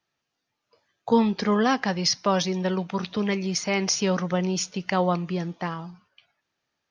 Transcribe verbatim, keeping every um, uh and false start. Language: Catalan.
Controlar que disposin de l'oportuna llicència urbanística o ambiental.